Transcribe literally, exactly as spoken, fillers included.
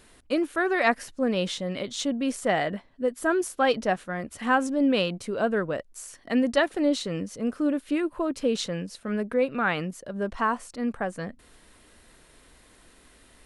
In further explanation, it should be said that some slight deference has been made to other wits, and the definitions include a few quotations from the great minds of the past and present.